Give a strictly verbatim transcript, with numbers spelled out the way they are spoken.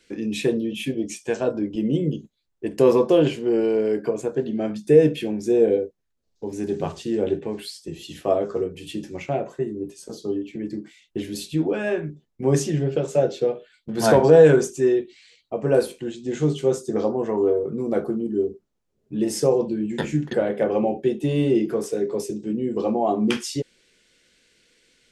une chaîne YouTube, et cetera, de gaming. Et de temps en temps, je me, comment ça s'appelle, il m'invitait et puis on faisait, euh, on faisait des parties à l'époque, c'était FIFA, Call of Duty, tout machin. Après, il mettait ça sur YouTube et tout. Et je me suis dit, ouais, moi aussi, je vais faire ça, tu vois. Parce qu'en Ouais. vrai, euh, c'était un peu la suite logique des choses, tu vois. C'était vraiment genre, euh, nous, on a connu le, l'essor de YouTube qui a, qui a vraiment pété et quand ça, quand c'est devenu vraiment un métier.